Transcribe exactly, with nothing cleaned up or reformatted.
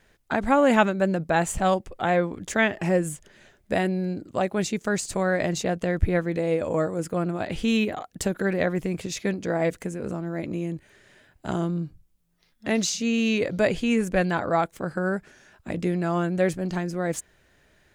I probably haven't been the best help. I Trent has been, like when she first tore and she had therapy every day or was going to, what he took her to everything because she couldn't drive because it was on her right knee. And, um, and she, but he has been that rock for her. I do know. And there's been times where I've,